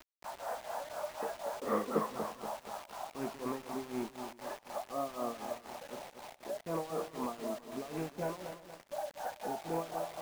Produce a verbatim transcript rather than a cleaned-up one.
Like, I'm making uh, channel art for my vlogging channel.